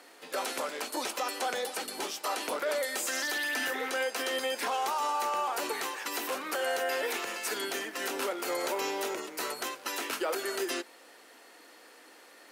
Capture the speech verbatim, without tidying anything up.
Down on it, push back on it, push back on it. Baby, you're making it hard for me to leave you alone. Y'all leave it.